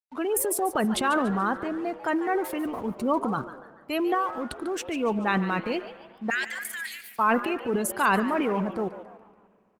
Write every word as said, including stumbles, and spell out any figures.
ઓગણીસો પંચાણુંમાં તેમને કન્નડ ફિલ્મ ઉદ્યોગમાં તેમના ઉત્કૃષ્ટ યોગદાન માટે દાદા સાહેબ ફાળકે પુરસ્કાર મળ્યો હતો.